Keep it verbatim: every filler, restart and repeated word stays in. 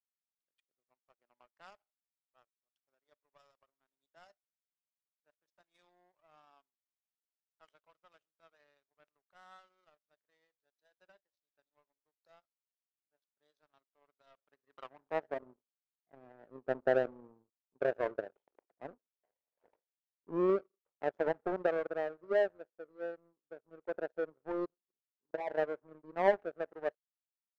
Veig que tothom fa que no amb el cap. Val, doncs quedaria aprovada per unanimitat. Després teniu eh, els acords de la Junta de Govern local, els decrets, etcètera, que si teniu algun dubte, després en el torn de pregs i preguntes ben, eh, intentarem resoldre. Eh? I el segon punt de l'ordre del dia és l'expedient dos mil quatre-cents vuit barra dos mil dinou, que és l'aprovació